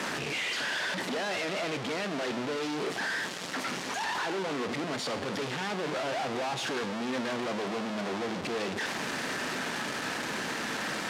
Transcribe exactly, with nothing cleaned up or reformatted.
Yeah, and, and again, like they, I don't want to repeat myself, but they have a, a, a roster of main event level women that are really good.